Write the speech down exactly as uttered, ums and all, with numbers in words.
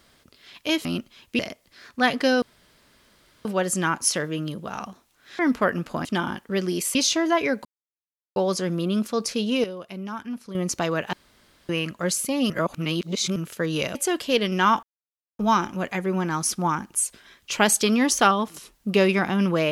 If you let go of what is not serving you well. Another important point, if not, release. Be sure that your goals are meaningful to you and not influenced by what others are doing or saying or doing for you. It's okay to not want what everyone else wants. Trust in yourself, go your own way.